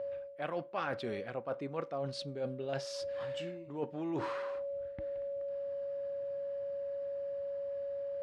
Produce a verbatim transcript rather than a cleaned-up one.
Eropa coy, Eropa Timur tahun sembilan belas dua puluh.